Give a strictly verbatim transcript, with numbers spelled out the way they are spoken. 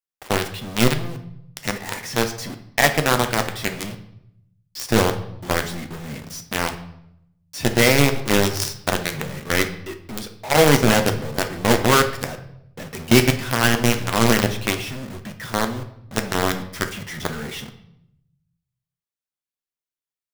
for commuting and access to economic opportunity still largely remains. Now, today is a new day, right? It, it was always inevitable that remote work, that, that the gig economy and online education would become the norm for future generations.